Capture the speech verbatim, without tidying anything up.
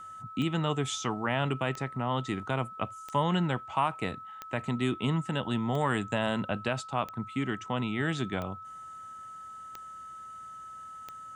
Even though they're surrounded by technology, they've got a, a phone in their pocket that can do infinitely more than a desktop computer twenty years ago.